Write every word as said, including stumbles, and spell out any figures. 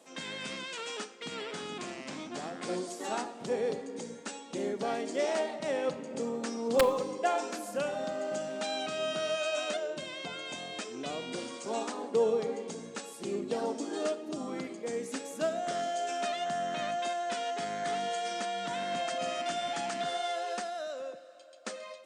Một sát thêm để vai nhé em nụ hôn đắm say, là một khóa đôi dìu nhau bước vui ngày rực rỡ.